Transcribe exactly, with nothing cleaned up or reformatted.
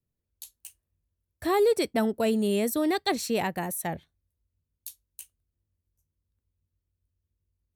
Khalidu Ɗanƙwai ne ya zo na ƙarshe a gasar.